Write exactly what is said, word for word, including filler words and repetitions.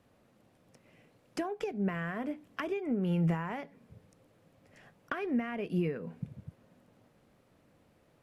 Don't get mad. I didn't mean that. I'm mad at you.